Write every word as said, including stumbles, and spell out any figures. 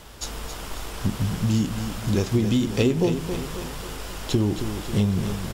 be that we be able to in